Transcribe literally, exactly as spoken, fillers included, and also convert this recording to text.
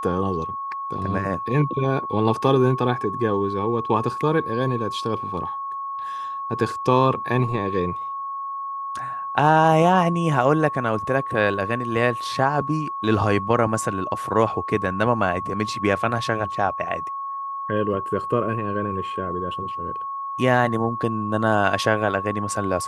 نظرك. تمام. تمام. انت، ولنفترض ان انت رايح تتجوز اهوت، وهتختار الاغاني اللي هتشتغل في فرحك. هتختار انهي اغاني؟ آه يعني هقول لك، انا قلت لك الاغاني اللي هي الشعبي للهايبره مثلا للافراح وكده، انما ما يتعملش بيها، فانا هشغل شعبي عادي. حلو، هتختار انهي اغاني للشعبي ده عشان اشغلها؟ يعني ممكن ان انا اشغل اغاني مثلا